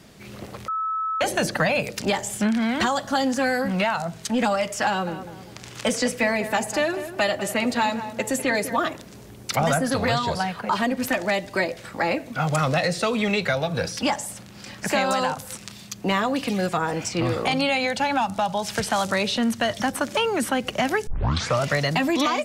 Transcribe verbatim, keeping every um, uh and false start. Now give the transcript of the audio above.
This is great. Yes. Mm-hmm. Palette cleanser. Yeah. You know, it's um, it's just very festive, but at the same time, it's a serious wine. Oh, this is a delicious. real one hundred percent red grape, right? Oh, wow. That is so unique. I love this. Yes. Okay, so, what else? Now we can move on to... Uh-huh. And, you know, you're talking about bubbles for celebrations, but that's the thing. It's like every... celebrated. Every time.